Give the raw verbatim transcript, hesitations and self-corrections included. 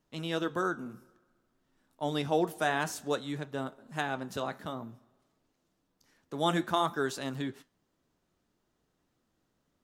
any other burden. Only hold fast what you have done have until I come. The one who conquers and who